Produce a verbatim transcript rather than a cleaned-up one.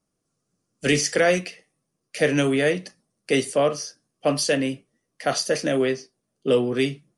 Frithgraig, Cernywiaid, Geuffordd, Pontsenni, Castell Newydd, Lowri